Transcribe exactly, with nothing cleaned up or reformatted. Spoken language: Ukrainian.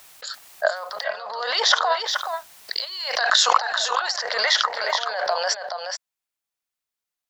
Потрібно було ліжко, ліжко, і так шукаю, дивлюсь, таке ліжко, прикольне, там не там не